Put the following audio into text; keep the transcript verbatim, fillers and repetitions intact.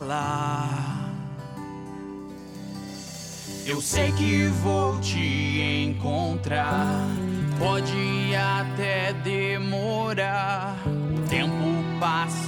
Eu sei que vou te encontrar, pode até demorar, o tempo passa.